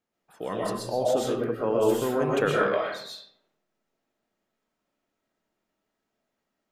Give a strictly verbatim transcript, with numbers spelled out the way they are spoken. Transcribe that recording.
Forms have also been proposed for wind turbines.